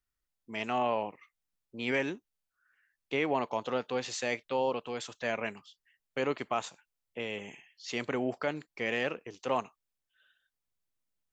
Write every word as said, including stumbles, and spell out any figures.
menor nivel que, bueno, controla todo ese sector o todos esos terrenos. Pero ¿qué pasa? Eh, siempre buscan querer el trono.